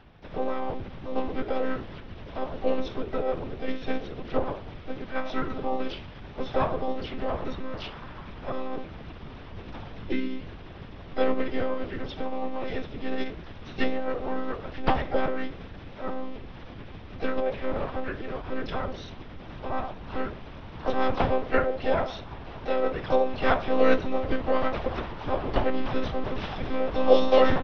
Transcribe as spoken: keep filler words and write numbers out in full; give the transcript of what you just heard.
allow a little bit better uh, performance with the, when the base hits, it'll drop, like your capacitor and the voltage will stop the voltage from dropping as much. Um, the better way to go if you're going to spend more money is to get a stinger or a kinetic battery. Um, they're like a uh, hundred, you know, hundred times, uh, hundred times above variable caps. The, they call them cap filler. It's another good product, but the company uses one for the, the whole larger.